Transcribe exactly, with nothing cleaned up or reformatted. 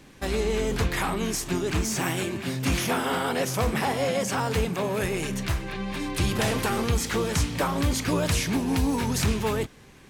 Du kannst nur die sein, die Kleine vom Häuserl im Wald, die beim Tanzkurs ganz kurz schmusen wollt.